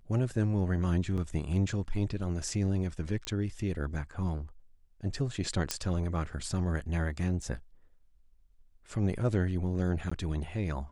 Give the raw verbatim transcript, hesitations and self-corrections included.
One of them will remind you of the angel painted on the ceiling of the Victory Theater back home, until she starts telling about her summer at Narragansett. From the other, you will learn how to inhale,